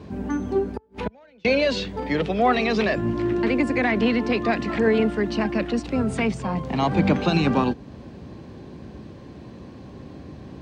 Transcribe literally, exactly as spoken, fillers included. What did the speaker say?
Good morning, genius. Beautiful morning, isn't it? I think it's a good idea to take Doctor Curry in for a checkup, just to be on the safe side. And I'll pick up plenty of bottles.